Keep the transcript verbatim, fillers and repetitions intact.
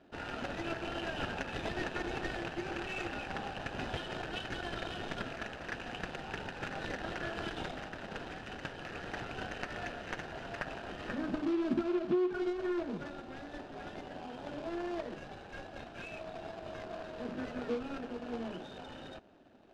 Espectacular, compañeros.